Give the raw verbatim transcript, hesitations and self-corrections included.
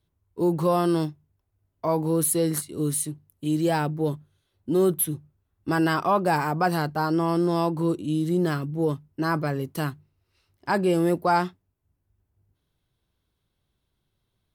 ogo ọnụ ọgụ Celsius iri abụọ na otu mana ọ ga-agbadata n'ọnụ ọgụ iri na abụọ n'abalị taa. A ga-enwekwa